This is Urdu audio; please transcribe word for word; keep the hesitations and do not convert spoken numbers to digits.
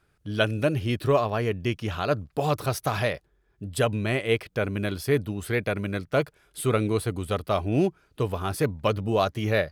لندن ہیتھرو ہوائی اڈے کی حالت بہت خستہ ہے۔ جب میں ایک ٹرمینل سے دوسرے ٹرمینل تک سرنگوں سے گزرتا ہوں تو وہاں سے بدبو آتی ہے۔